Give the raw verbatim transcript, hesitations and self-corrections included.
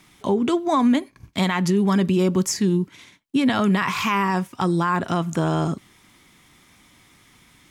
older woman, and I do want to be able to, you know, not have a lot of the